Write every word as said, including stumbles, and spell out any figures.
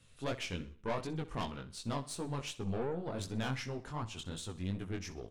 flexion brought into prominence not so much the moral as the national consciousness of the individual.